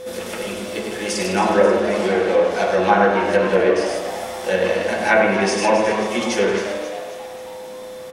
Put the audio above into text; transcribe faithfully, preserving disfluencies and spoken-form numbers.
a decrease in number of fingers or abnormality in terms of its uh, having this morphic feature